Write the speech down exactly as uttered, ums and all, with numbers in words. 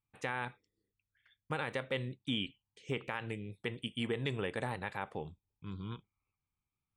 จะมันอาจจะเป็นอีกเหตุการณ์หนึ่งเป็นอีกอีเวนต์หนึ่งเลยก็ได้นะครับผมอือฮึ